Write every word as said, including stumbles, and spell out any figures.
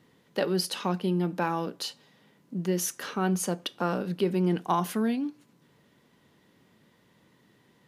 that was talking about this concept of giving an offering.